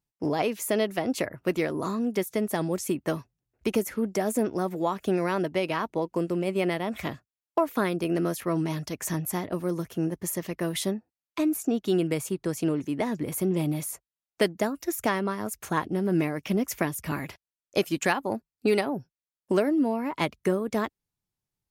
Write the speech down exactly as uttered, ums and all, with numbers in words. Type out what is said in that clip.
Life's an adventure with your long-distance amorcito. Because who doesn't love walking around the Big Apple con tu media naranja? Or finding the most romantic sunset overlooking the Pacific Ocean? And sneaking in besitos inolvidables in Venice. The Delta SkyMiles Platinum American Express card. If you travel, you know. Learn more at go dot